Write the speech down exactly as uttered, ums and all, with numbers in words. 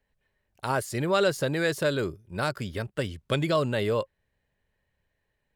ఆ సినిమాలో సన్నివేశాలు నాకు ఎంత ఇబ్బందిగా ఉన్నాయో.